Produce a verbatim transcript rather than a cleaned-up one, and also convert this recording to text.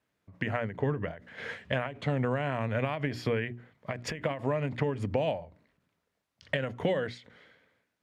behind the quarterback. And I turned around, and obviously I take off running towards the ball. And, of course,